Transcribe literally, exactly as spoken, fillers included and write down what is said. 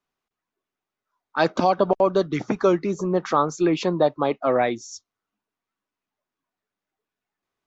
I thought about the difficulties in the translation that might arise.